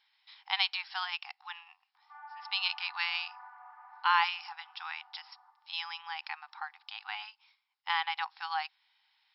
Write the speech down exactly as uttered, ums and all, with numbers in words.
And I do feel like when, since being at Gateway, I have enjoyed just feeling like I'm a part of Gateway, and I don't feel like